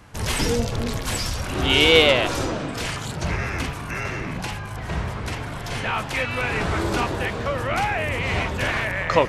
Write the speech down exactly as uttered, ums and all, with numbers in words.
Yeah. Now get ready for something crazy. Cook.